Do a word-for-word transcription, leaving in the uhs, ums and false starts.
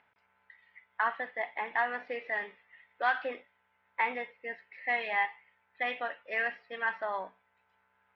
After the end of the season, Larkin ended his career playing for Aris Limassol.